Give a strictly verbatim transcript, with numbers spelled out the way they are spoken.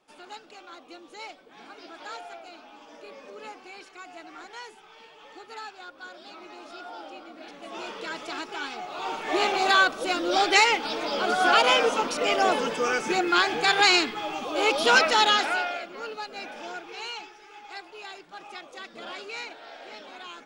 सदन के माध्यम से हम बता सकें कि पूरे देश का जनमानस खुदरा व्यापार में विदेशी पूंजी निवेश के लिए क्या चाहता है। ये मेरा आपसे अनुरोध है और सारे विपक्ष के लोग ये मांग कर रहे हैं। एक सौ चौरासी रूल वन एट फोर में एफ डी आई पर चर्चा कराइए।